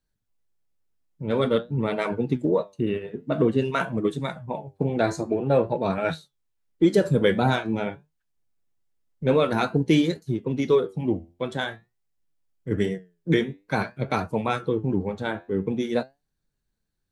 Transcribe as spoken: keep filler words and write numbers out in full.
Nếu mà đợt mà làm công ty cũ á, thì bắt đồ trên mạng, mà đồ trên mạng họ không đá sáu bốn đâu, họ bảo là ít nhất phải bảy ba, mà nếu mà đá công ty ấy, thì công ty tôi lại không đủ con trai, bởi vì đến cả cả phòng ban tôi không đủ con trai, bởi vì công ty đã